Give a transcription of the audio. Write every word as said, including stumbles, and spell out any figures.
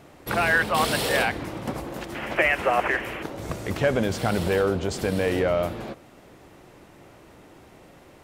Tires on the jack. Fans off here. And Kevin is kind of there just in a... Uh,